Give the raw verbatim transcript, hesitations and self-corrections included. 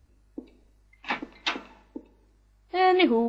Anywho.